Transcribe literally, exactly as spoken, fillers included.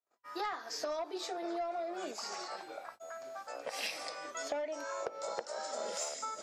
Yeah, so I'll be showing you all my moves. Starting.